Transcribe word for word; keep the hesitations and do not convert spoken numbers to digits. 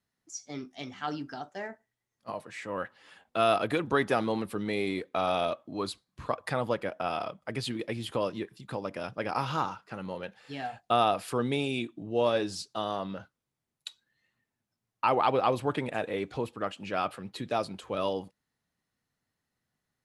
and, and how you got there? Oh, for sure. Uh, a good breakdown moment for me uh, was pro- kind of like a, uh, I guess you, I guess you call it, you, you call it like a, like a aha kind of moment. Yeah. Uh, for me was, um, I, I, w- I was working at a post-production job from two thousand twelve